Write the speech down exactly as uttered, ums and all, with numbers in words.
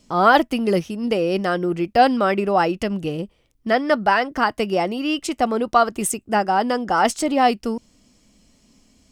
ಆರು ತಿಂಗ್ಳ ಹಿಂದೆ ನಾನು ರಿಟರ್ನ್ ಮಾಡಿರೋ ಐಟಂಗೆ ನನ್ನ ಬ್ಯಾಂಕ್ ಖಾತೆಗೆ ಅನಿರೀಕ್ಷಿತ ಮರುಪಾವತಿ ಸಿಕ್ದಾಗ ನಂಗ್ ಆಶ್ಚರ್ಯ ಆಯ್ತು.